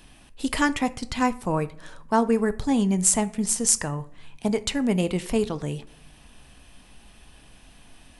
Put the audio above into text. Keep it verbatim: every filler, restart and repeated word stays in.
He contracted typhoid while we were playing in San Francisco, and it terminated fatally.